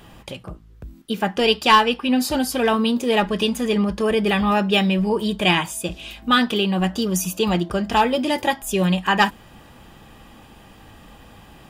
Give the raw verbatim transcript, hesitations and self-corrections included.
I fattori chiave qui non sono solo l'aumento della potenza del motore della nuova B M W i tre S, ma anche l'innovativo sistema di controllo e della trazione adatto